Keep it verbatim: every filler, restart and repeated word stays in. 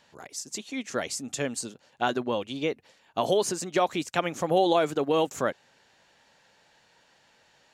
race. It's a huge race in terms of uh, the world. You get uh, horses and jockeys coming from all over the world for it.